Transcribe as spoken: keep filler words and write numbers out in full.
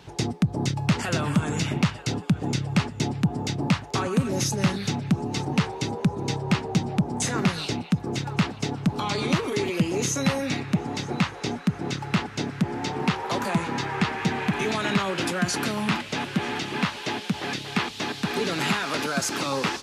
Hello, honey. Are you listening? Tell me, are you really listening? Okay, you wanna know the dress code? We don't have a dress code.